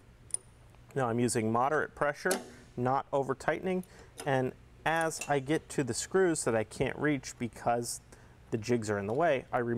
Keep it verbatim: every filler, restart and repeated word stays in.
Now I'm using moderate pressure, not over tightening, and as I get to the screws that I can't reach because the jigs are in the way, I remove